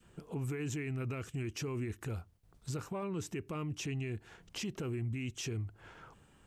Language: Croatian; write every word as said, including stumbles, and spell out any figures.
obvezuje i nadahnjuje čovjeka. Zahvalnost je pamćenje čitavim bićem.